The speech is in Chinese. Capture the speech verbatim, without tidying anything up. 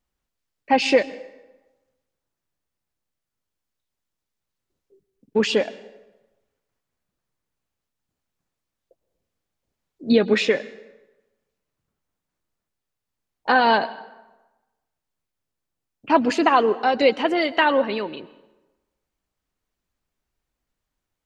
它是不是？也不是。呃，它不是大陆，呃，对，它在大陆很有名。